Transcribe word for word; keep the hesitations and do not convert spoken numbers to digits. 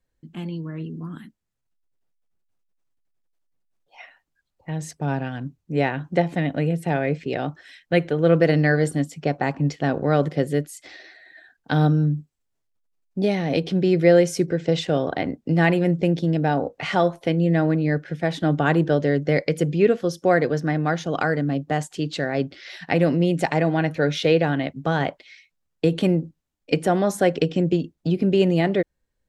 anywhere you want. Yeah, that's spot on. Yeah, definitely. It's how I feel. Like the little bit of nervousness to get back into that world, because it's, um, yeah, it can be really superficial and not even thinking about health. And, you know, when you're a professional bodybuilder there, it's a beautiful sport. It was my martial art and my best teacher. I, I don't mean to, I don't want to throw shade on it, but it can, it's almost like it can be, you can be in the under